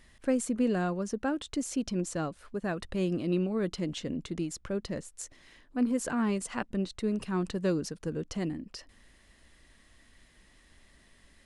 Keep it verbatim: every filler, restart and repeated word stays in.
Fray Sibila was about to seat himself without paying any more attention to these protests, when his eyes happened to encounter those of the lieutenant.